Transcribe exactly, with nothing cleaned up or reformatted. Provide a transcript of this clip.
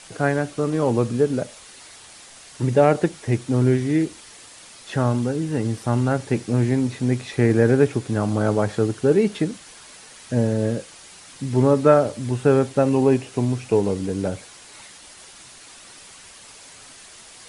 kaynaklanıyor olabilirler. Bir de artık teknoloji çağındayız ya, insanlar teknolojinin içindeki şeylere de çok inanmaya başladıkları için eee, buna da bu sebepten dolayı tutunmuş da olabilirler.